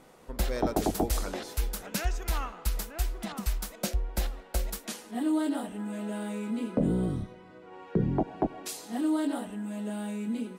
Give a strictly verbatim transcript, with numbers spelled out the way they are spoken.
Compella the vocalist. Naluwa na rinwela inina. Naluwa na rinwela inina.